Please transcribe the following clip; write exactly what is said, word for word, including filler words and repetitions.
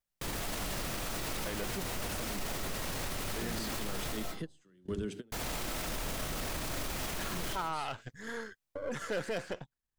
in our state history where there's been a...